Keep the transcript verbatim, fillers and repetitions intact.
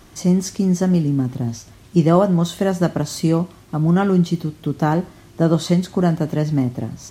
cent quinze mil·límetres i deu atmosferes de pressió amb una longitud total de dos-cents quaranta-tres metres.